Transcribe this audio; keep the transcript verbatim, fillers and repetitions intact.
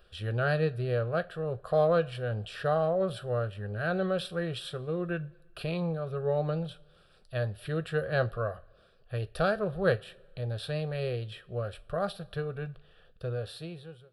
United, the Electoral College, and Charles was unanimously saluted King of the Romans and future Emperor, a title which, in the same age, was prostituted to the Caesars.